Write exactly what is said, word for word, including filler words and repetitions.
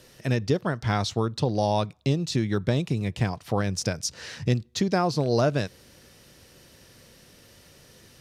and a different password to log into your banking account, for instance. In two thousand eleven,